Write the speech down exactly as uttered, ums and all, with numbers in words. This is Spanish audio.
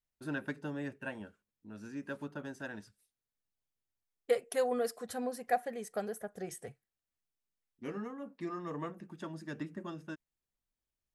Es un efecto medio extraño. No sé si te has puesto a pensar en eso. Que, que uno escucha música feliz cuando está triste. No, no, no, no, que uno normalmente escucha música triste cuando está...